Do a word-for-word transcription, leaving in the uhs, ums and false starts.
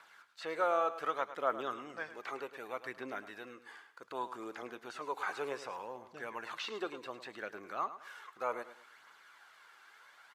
제가 들어갔더라면 네. 뭐 당대표가 되든 안 되든 또 그 당대표 선거 과정에서 네. 그야말로 혁신적인 정책이라든가 그다음에